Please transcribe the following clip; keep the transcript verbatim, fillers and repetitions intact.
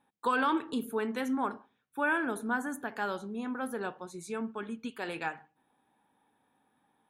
Colom y Fuentes Mohr fueron los más destacados miembros de la oposición política legal.